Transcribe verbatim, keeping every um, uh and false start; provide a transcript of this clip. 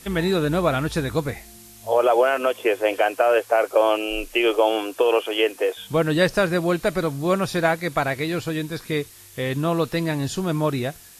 Bienvenido de nuevo a la noche de COPE. Hola, buenas noches. Encantado de estar contigo y con todos los oyentes. Bueno, ya estás de vuelta, pero bueno será que para aquellos oyentes que eh, no lo tengan en su memoria,